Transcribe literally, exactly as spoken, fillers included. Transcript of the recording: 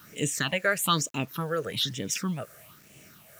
is setting ourselves up for relationships remotely.